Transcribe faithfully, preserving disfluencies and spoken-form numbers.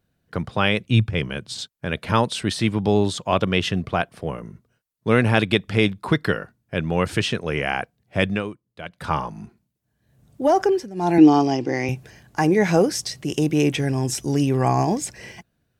compliant e-payments, and accounts receivables automation platform. Learn how to get paid quicker and more efficiently at headnote dot com. Welcome to the Modern Law Library. I'm your host, the A B A Journal's Lee Rawls.